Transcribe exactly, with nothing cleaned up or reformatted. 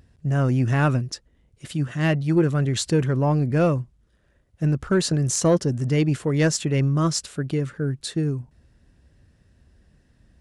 No, you haven't. If you had, you would have understood her long ago. And the person insulted the day before yesterday must forgive her too.